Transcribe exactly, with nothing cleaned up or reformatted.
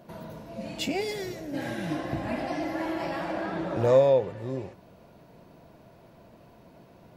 No, boludo.